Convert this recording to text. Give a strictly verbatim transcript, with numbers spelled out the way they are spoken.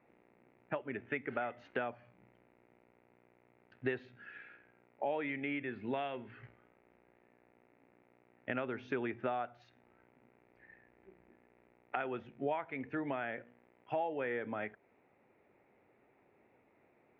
help me to think about stuff. This, all you need is love, and other silly thoughts. I was walking through my hallway at my